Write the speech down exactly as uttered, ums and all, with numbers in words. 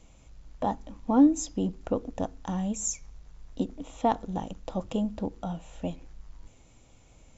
but once we broke the ice IT felt like talking to A friend